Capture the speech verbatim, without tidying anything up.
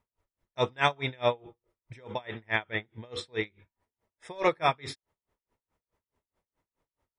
of now we know Joe Biden having mostly photocopies